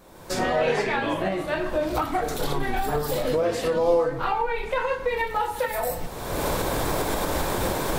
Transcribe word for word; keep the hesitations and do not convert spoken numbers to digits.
Bless the Lord. Oh, we got to be in myself.